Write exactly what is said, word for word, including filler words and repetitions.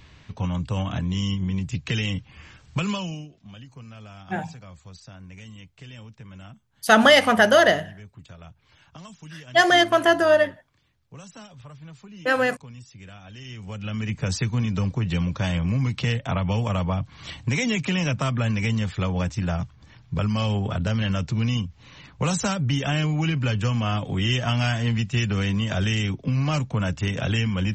kononton ani miniti kelen balmaw Mali konna la an se ka fo sa nege kelen o temena. Sua mãe é contadora? Minha mãe é contadora. Minha mãe é contadora. Ale voix de l'Amérique sekoni donko jemukan mumeke araba o araba nege kelen ka tabla nege fla wakati la balmaw adamina natuguni wala sa bi an wole bla joma o ye an ga invité do ni ale Umar Konate ale Mali